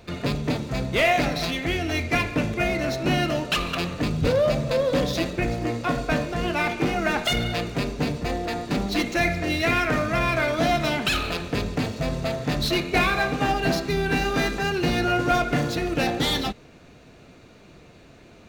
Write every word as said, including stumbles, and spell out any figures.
Yeah, she really got the greatest little. Ooh, she picks me up at night, I hear her. She takes me out and ride her with her. She got a motor scooter with a little rubber tutor.